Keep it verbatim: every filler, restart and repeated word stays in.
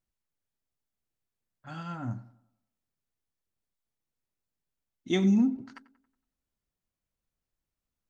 Ah, eu nunca.